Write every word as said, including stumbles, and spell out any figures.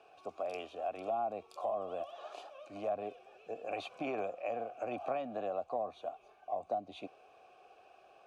questo paese, arrivare, correre, pigliare eh, respiro e riprendere la corsa a ottantacinque.